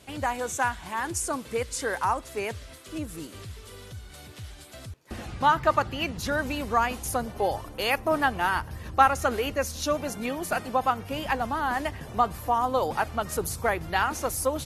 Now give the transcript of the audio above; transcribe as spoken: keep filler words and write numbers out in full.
Dahil sa handsome picture outfit ni V. Mga kapatid, Jervy Wrightson po. Eto na nga. Para sa latest showbiz news at iba pang kay alaman, mag-follow at mag-subscribe na sa social